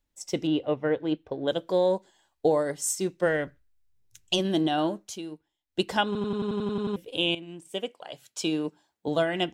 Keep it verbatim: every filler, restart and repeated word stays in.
to be overtly political or super in the know to become in civic life, to learn